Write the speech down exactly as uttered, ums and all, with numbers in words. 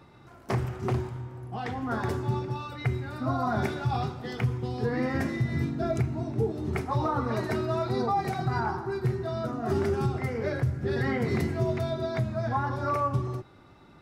Una, dos, tres, aguado.